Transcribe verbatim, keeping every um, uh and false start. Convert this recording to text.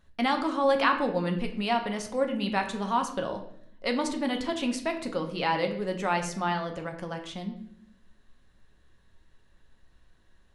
An alcoholic apple woman picked me up and escorted me back to the hospital. It must have been a touching spectacle, he added, with a dry smile at the recollection.